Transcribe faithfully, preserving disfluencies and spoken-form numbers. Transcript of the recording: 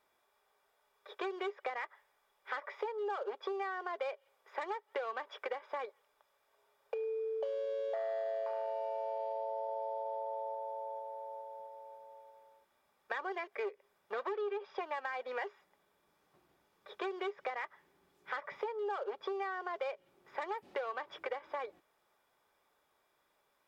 危険ですから白線の内側まで下がってお待ちください。まもなく上り列車が参ります。危険ですから白線の内側まで下がってお待ちください。